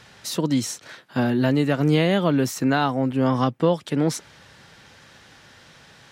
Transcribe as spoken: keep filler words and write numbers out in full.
sur dix. Euh, l'année dernière, le Sénat a rendu un rapport qui annonce